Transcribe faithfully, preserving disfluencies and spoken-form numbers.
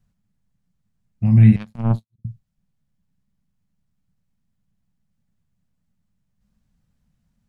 No, hombre, y eso-